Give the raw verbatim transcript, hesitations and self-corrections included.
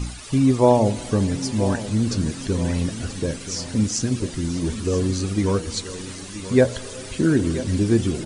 He evolved from its more intimate domain of fits in sympathy with those of the orchestra, yet purely individual.